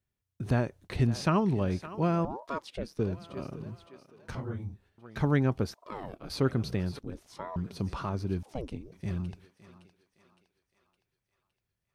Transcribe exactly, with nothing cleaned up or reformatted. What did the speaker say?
that can sound like, well, that's just the um, covering covering up a, a circumstance with some, some positive thinking. And